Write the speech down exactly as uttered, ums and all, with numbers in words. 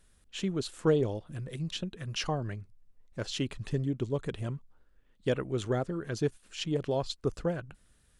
She was frail and ancient and charming, as she continued to look at him, yet it was rather as if she had lost the thread.